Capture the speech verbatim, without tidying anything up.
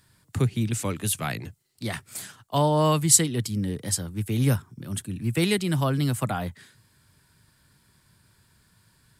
på hele folkets vegne. Ja, og vi sælger dine, altså vi vælger, undskyld, vi vælger dine holdninger for dig.